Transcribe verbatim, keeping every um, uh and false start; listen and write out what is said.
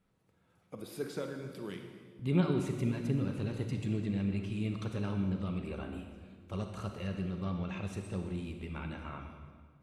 دماء ستمائة وثلاثة جنود أمريكيين قتلهم النظام الإيراني. تلطخت أيادي النظام والحرس الثوري بمعنى أعم.